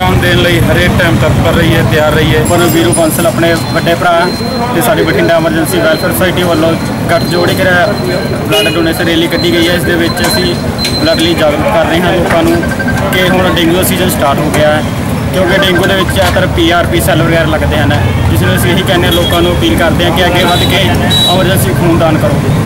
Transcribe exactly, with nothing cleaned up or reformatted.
काम देने ਲਈ ਹਰੇਕ ਟਾਈਮ ਤਤਪਰ ਰਹੀ ਹੈ, ਤਿਆਰ ਰਹੀ ਹੈ। ਪਰ ਵੀਰੂ ਕੌਂਸਲ ਆਪਣੇ ਵੱਡੇ ਭਰਾ ਤੇ ਸਾਡੀ ਬਠਿੰਡਾ ਐਮਰਜੈਂਸੀ ਵੈਲਫੇਅਰ ਸੁਸਾਇਟੀ ਵੱਲੋਂ ਗੱਠ ਜੋੜ ਕੇ ਬਲੱਡ ਡੋਨੇਸ਼ਨ ਰੈਲੀ ਕੱਢੀ ਗਈ ਹੈ। ਇਸ ਦੇ ਵਿੱਚ ਅਸੀਂ ਬਲੱਡ ਲਈ ਜਾਗਰੂਕ ਕਰ ਰਹੇ ਹਾਂ ਲੋਕਾਂ ਨੂੰ ਕਿ ਹੁਣ ਡੇਂਗੂ ਦਾ ਸੀਜ਼ਨ ਸਟਾਰਟ ਹੋ ਗਿਆ ਹੈ, क्योंकि डेंगू के ज़्यादातर पी आर पी सैल वगैरह लगते हैं, जिसमें असीं यही कहने लोगों को अपील करते हैं कि अगे बढ़ के एमरजेंसी खूनदान करो।